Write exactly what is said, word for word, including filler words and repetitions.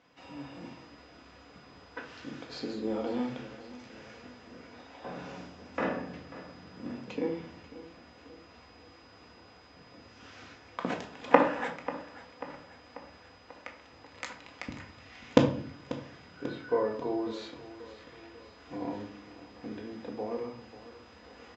This is the other end. Okay. This part goes um, underneath the boiler.